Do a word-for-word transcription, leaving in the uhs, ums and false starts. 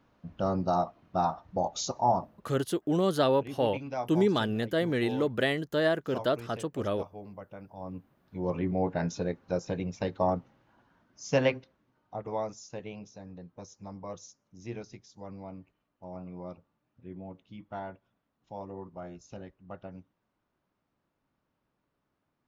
खर्च उणो जावप हो, तुमी मान्यताय मेळिल्लो ब्रँड तयार करतात हाचो पुरावो. Advanced settings and then press numbers zero six one one on your remote keypad, followed by select button.